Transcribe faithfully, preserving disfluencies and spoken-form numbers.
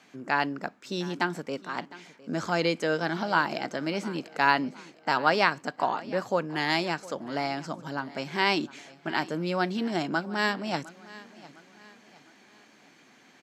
กันกับพี่ที่ตั้งสเตตัสไม่ค่อยได้เจอกันเท่าไหร่อาจจะไม่ได้สนิทกันแต่ว่าอยากจะกอดด้วยคนนะอยากส่งแรงส่งพลังไปให้มันอาจจะมีวันที่เหนื่อยมากๆไม่อยาก